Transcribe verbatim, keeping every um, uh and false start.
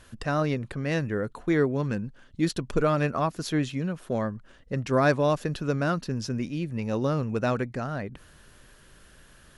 battalion commander, a queer woman, used to put on an officer's uniform and drive off into the mountains in the evening alone without a guide.